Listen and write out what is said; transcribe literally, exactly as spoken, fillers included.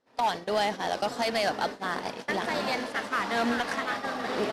ก่อนด้วยค่ะแล้วก็ค่อยไปแบบอัพพลายตั้งใจเรียนสาขาเดิมคณะเดิม